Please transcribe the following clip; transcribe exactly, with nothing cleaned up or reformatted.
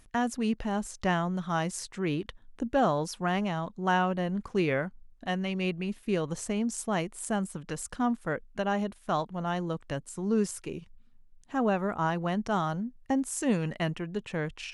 As we passed down the high street, the bells rang out loud and clear, and they made me feel the same slight sense of discomfort that I had felt when I looked at Zaluski. However, I went on, and soon entered the church.